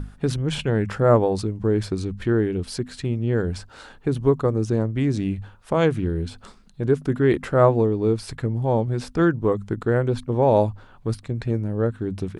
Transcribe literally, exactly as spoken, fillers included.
His missionary travels embraces a period of sixteen years, his book on the Zambezi, five years, and if the great traveler lives to come home, his third book, the grandest of all, must contain the records of